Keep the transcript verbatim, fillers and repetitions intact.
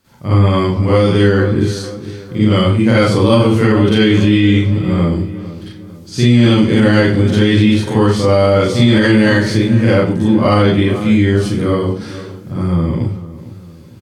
Um, whether it's, you know, he has a love affair with Jay-Z, um, seeing him interact with Jay-Z's courtside, seeing their interaction he had with Blue Ivy a few years ago. Um,